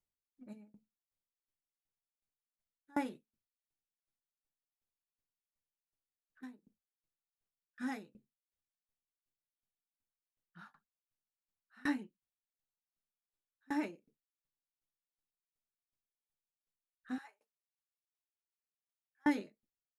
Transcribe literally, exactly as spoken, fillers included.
ええ、はい、はい、はい。あ、はい、はい、はい、はい。